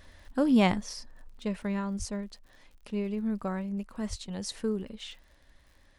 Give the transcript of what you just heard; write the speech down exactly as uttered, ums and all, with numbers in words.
"Oh, yes," Geoffrey answered, clearly regarding the question as foolish.